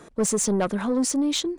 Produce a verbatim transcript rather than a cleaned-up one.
Was this another hallucination?